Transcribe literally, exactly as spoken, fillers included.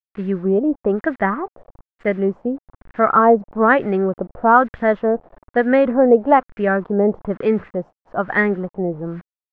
"Do you really think of that?" said Lucy, her eyes brightening with a proud pleasure that made her neglect the argumentative interests of Anglicanism.